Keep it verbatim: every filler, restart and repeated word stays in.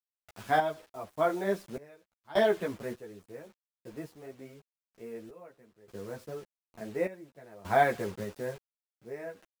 have a furnace where higher temperature is there. So this may be a lower temperature vessel, and there you can have a higher temperature where